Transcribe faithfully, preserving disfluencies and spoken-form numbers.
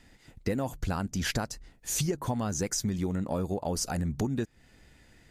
Dennoch plant die Stadt, vier Komma sechs Millionen Euro aus einem Bundes